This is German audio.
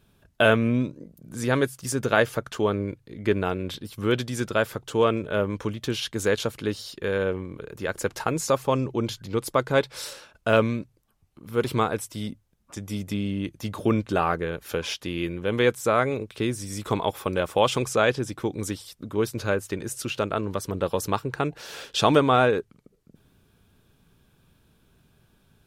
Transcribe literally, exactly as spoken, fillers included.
Ähm, Sie haben jetzt diese drei Faktoren genannt. Ich würde diese drei Faktoren ähm, politisch, gesellschaftlich, ähm, die Akzeptanz davon und die Nutzbarkeit, ähm, würde ich mal als die, die, die, die Grundlage verstehen. Wenn wir jetzt sagen, okay, Sie, Sie kommen auch von der Forschungsseite, Sie gucken sich größtenteils den Ist-Zustand an und was man daraus machen kann. Schauen wir mal